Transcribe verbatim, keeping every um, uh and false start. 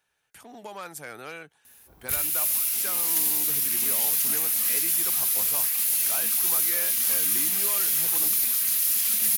평범한 사연을 베란다 확장도 해드리고요. 조명은 엘이디로 바꿔서 깔끔하게 리뉴얼 해보는